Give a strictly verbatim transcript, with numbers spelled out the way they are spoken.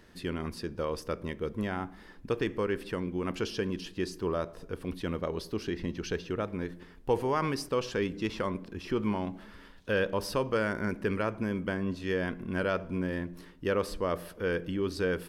funkcjonujący do ostatniego dnia. Do tej pory w ciągu, na przestrzeni trzydziestu lat funkcjonowało stu sześćdziesięciu sześciu radnych. Powołamy sto sześćdziesiątą siódmą osobę. Tym radnym będzie radny Jarosław Józef